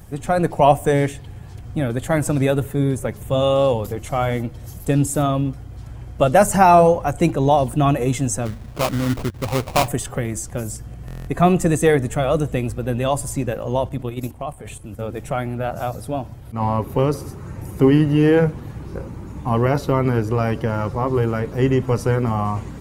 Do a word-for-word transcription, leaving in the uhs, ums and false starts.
They're trying the crawfish, you know, they're trying some of the other foods like pho, or they're trying dim sum. But that's how I think a lot of non-Asians have gotten into the whole crawfish craze, because they come to this area to try other things, but then they also see that a lot of people are eating crawfish, and so they're trying that out as well. In our first three years, our restaurant is like uh, probably like eighty percent are